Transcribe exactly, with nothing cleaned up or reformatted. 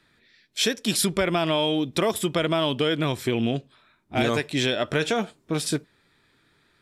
všetkých Supermanov, troch Supermanov do jedného filmu. A no. je taký, že a prečo? Proste